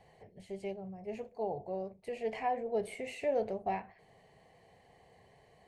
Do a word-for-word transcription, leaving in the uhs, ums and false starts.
是这个吗？就是狗狗，就是它如果去世了的话。